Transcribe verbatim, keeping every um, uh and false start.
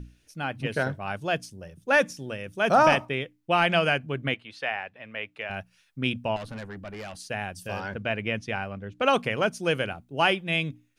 It's not just okay. survive. Let's live. Let's live. Let's oh. bet the. Well, I know that would make you sad and make uh, Meatballs and everybody else sad to, to bet against the Islanders. But okay, let's live it up. Lightning,